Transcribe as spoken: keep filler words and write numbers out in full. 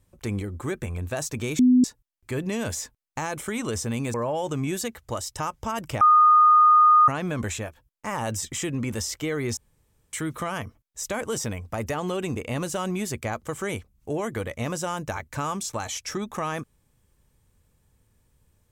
Interrupting your gripping investigations? Good news. Ad-free listening is for all the music plus top podcast Prime membership. Ads shouldn't be the scariest true crime. Start listening by downloading the Amazon Music app for free or go to amazon.com slash true crime.